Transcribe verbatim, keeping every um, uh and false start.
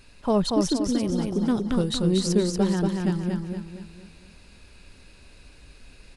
Of course, Missus Blaylock would not personally serve a hand counter.